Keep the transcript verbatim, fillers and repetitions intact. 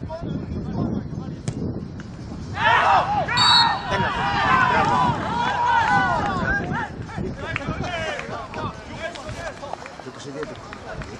Tylko się nie